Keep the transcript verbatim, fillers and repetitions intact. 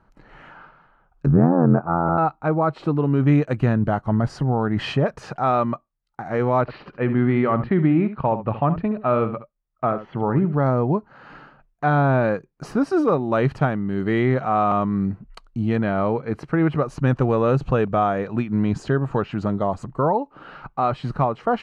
Then uh, I watched a little movie, again, back on my sorority shit. Um, I watched a movie on Tubi called The Haunting of uh, Sorority Row. Uh, so this is a Lifetime movie. Um, you know, it's pretty much about Samantha Willows, played by Leighton Meester before she was on Gossip Girl. Uh, she's a college freshman.